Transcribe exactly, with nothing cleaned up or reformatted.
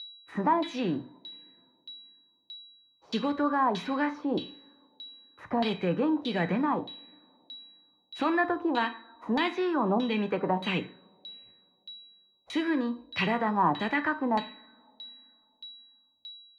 쓰다지仕事が忙しい、疲れて元気が出ない。そんな時はスナジーを飲んでみてください。すぐに体が温かくなる。